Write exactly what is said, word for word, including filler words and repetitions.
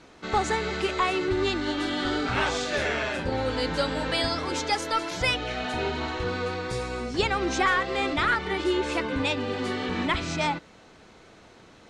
Pozemky aj mění, kvůli tomu byl už často křik. Jenom žádné nádraží však není naše.